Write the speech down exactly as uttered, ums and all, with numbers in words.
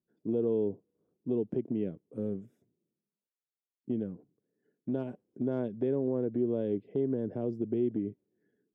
little little pick me up of, you know, not not they don't want to be like, hey man, how's the baby?